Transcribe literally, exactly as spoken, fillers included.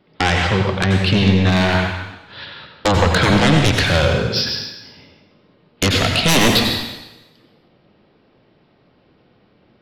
I hope I can uh, overcome them, because if I can't,